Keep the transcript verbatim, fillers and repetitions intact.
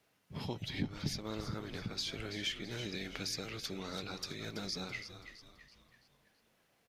خب دیگه بحث منم همینه، پس چرا هیشکی ندیده این پسر رو تو محل؟ حتی یه نظر